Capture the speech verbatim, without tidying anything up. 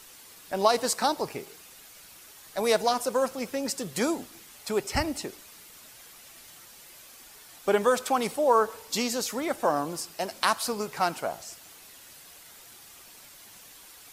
And life is complicated. And we have lots of earthly things to do, to attend to. But in verse twenty-four, Jesus reaffirms an absolute contrast.